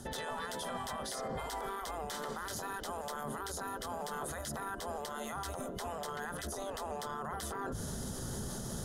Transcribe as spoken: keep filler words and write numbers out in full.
everything on my rough